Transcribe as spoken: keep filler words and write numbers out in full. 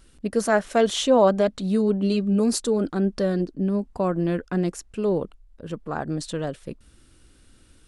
because I felt sure that you would leave no stone unturned, no corner unexplored, replied Mister Elphick.